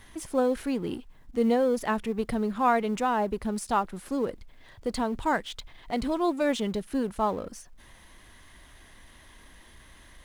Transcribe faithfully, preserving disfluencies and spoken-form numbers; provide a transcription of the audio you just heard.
flow freely. The nose, after becoming hard and dry, becomes stopped with fluid. The tongue parched, and total aversion to food follows.